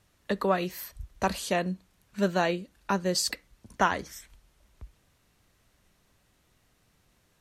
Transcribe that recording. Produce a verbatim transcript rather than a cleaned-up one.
y gwaith darllen fyddai addysg daeth.